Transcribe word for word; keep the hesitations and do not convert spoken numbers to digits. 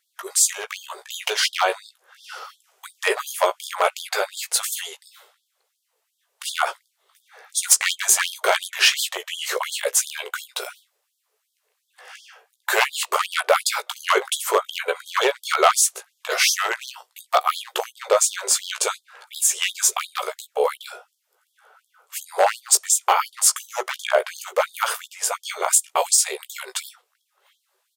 Silber und Edelsteinen, und dennoch war Pyamadita nicht zufrieden. Tja, das ist keine sehr jugale Geschichte, die ich euch erzählen könnte. König Prayadatta träumte von einem neuen Palast, der schöner und beeindruckender sein sollte als jedes andere Gebäude. Von morgens bis abends grübelte er darüber nach, wie dieser Palast aussehen könnte.